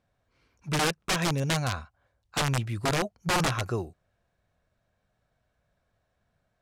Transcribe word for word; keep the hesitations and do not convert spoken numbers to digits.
Blade बाहायनो नाङा। आंनि बिगुराव बौनो हागौ।